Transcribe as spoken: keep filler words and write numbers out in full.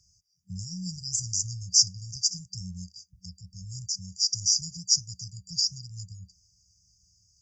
Miałem razem z nimi przeglądać ten tomik, jako pamiętnik szczęśliwie przebytego koszmarnego